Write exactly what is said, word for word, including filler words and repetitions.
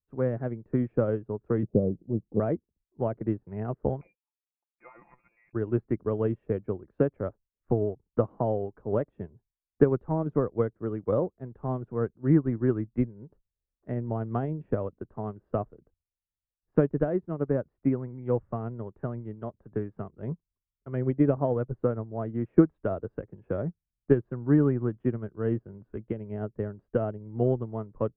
where having two shows or three shows was great, like it is now for realistic release schedule, et cetera, for the whole collection. There were times where it worked really well and times where it really, really didn't, and my main show at the time suffered. So today's not about stealing your fun or telling you not to do something. I mean, we did a whole episode on why you should start a second show. There's some really legitimate reasons for getting out there and starting more than one podcast